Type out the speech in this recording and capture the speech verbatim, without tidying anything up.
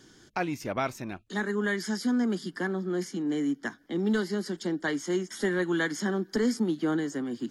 Alicia Bárcena. La regularización de mexicanos no es inédita. En mil novecientos ochenta y seis se regularizaron tres millones de mexicanos.